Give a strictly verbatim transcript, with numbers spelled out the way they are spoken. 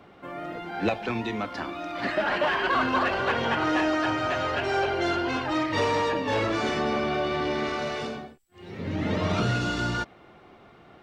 La plume du matin.